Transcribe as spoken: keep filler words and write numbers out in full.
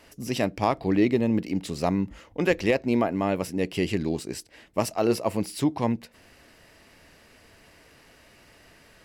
sich ein paar Kolleginnen mit ihm zusammen und erklärten ihm einmal, was in der Kirche los ist, was alles auf uns zukommt.